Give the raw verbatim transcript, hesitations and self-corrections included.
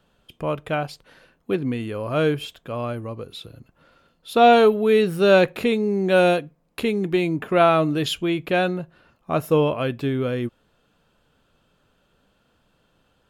podcast with me, your host, Guy Robertson. So, with uh, King uh, King being crowned this weekend, I thought I'd do a